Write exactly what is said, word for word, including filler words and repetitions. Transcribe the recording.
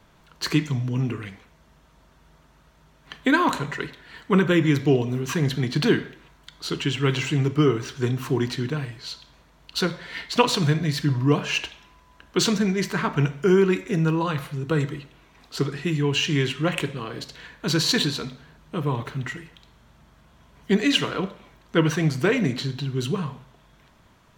to keep them wondering. In our country, when a baby is born, there are things we need to do, such as registering the birth within forty-two days. So it's not something that needs to be rushed, but something that needs to happen early in the life of the baby, so that he or she is recognised as a citizen of our country. In Israel, there were things they needed to do as well.